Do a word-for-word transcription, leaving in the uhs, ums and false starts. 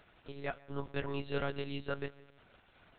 Famiglia, non per misera d'Elisabeth.